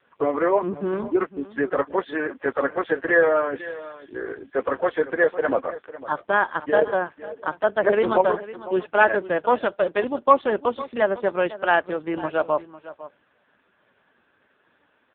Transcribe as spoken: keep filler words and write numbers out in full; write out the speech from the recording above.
Cu vreun τετρακόσια τρία στρέμματα. Αυτά, αυτά, τα, αυτά τα χρήματα που εισπράτεται, πόσα, περίπου πόσες χιλιάδες ευρώ εισπράττει ο Δήμος από